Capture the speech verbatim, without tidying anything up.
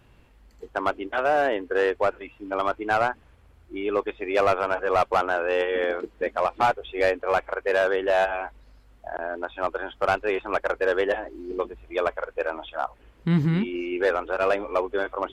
esta matinada, entre quatre i cinc de la matinada, i el que seria la zona de la plana de, de Calafat, o sigui, entre la carretera vella eh, nacional tres-cents quaranta, diguéssim, la carretera vella i el que seria la carretera nacional. Uh-huh. I bé, doncs ara l'última informació